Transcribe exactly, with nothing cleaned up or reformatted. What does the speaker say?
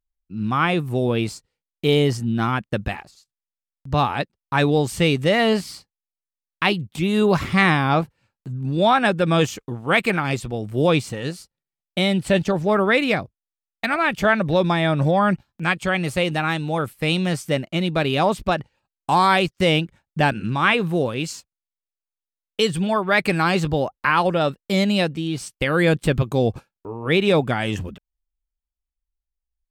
my voice is not the best. But I will say this, I do have one of the most recognizable voices in Central Florida radio. And I'm not trying to blow my own horn. I'm not trying to say that I'm more famous than anybody else, but I think that my voice is more recognizable out of any of these stereotypical radio guys with